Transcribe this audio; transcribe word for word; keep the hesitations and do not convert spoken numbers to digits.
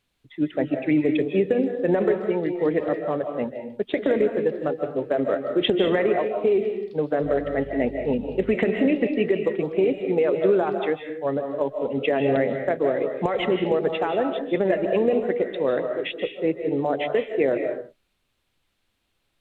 two twenty-three winter season, the numbers being reported are promising, particularly for this month of November, which has already outpaced November twenty nineteen. If we continue to see good booking pace, we may outdo last year's performance also in January and February. March may be more of a challenge, given that the England Cricket Tour, which took place in March this year,